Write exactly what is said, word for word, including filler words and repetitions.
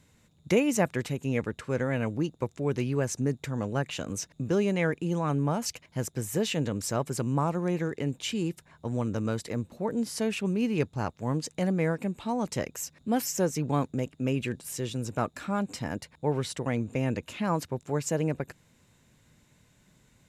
Days after taking over Twitter and a week before the U S midterm elections, billionaire Elon Musk has positioned himself as a moderator-in-chief of one of the most important social media platforms in American politics. Musk says he won't make major decisions about content or restoring banned accounts before setting up a